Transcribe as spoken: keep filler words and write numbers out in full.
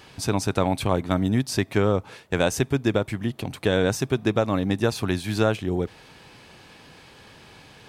C'est dans cette aventure avec vingt minutes, c'est qu'il y avait assez peu de débats publics, en tout cas il y avait assez peu de débats dans les médias sur les usages liés au web.